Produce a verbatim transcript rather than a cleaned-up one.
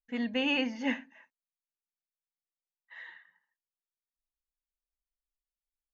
في البيج.